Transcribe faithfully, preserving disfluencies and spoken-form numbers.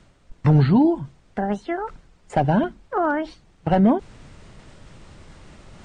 Bonjour. Bonjour. Ça va? Oui. Vraiment?